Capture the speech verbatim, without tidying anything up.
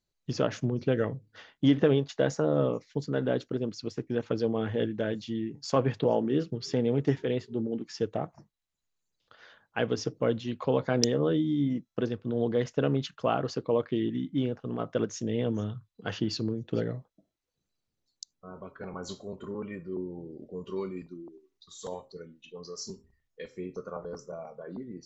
Isso eu acho muito legal. E ele também te dá essa funcionalidade, por exemplo, se você quiser fazer uma realidade só virtual mesmo, sem nenhuma interferência do mundo que você tá, aí você pode colocar nela e, por exemplo, num lugar extremamente claro, você coloca ele e entra numa tela de cinema. Achei isso muito legal. Ah, bacana, mas o controle do, o controle do, do software, digamos assim, é feito através da, da Iris?